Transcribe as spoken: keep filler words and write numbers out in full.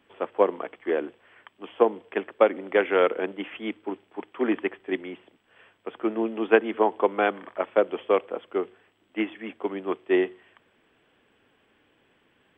sa forme actuelle. Nous sommes quelque part une gageure, un défi pour, pour tous les extrémismes, parce que nous, nous arrivons quand même à faire de sorte à ce que dix-huit communautés